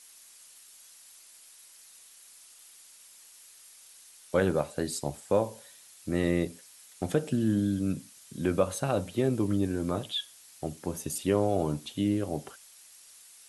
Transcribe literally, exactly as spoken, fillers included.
Ouais, le Barça, ils sont forts. Mais en fait, le, le Barça a bien dominé le match en possession, en tir, en